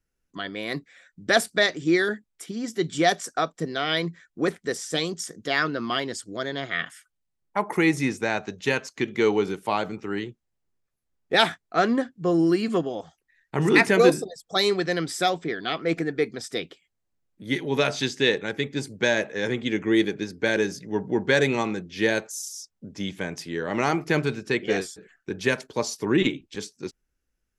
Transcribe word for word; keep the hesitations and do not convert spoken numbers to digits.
my man. Best bet here, tease the Jets up to nine with the Saints down to minus one and a half. How crazy is that? The Jets could go, was it five and three? Yeah, unbelievable. I'm really Zach tempted. Wilson is playing within himself here, not making a big mistake. Yeah, well, that's just it. And I think this bet, I think you'd agree that this bet is, we're we're betting on the Jets defense here. I mean, I'm tempted to take yes. the, the Jets plus three, just the